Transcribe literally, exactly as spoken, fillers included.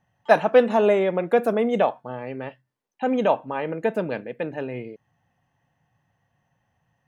แต่ถ้าเป็นทะเลมันก็จะไม่มีดอกไม้ไหมถ้ามีดอกไม้มันก็จะเหมือนไม่เป็นทะเล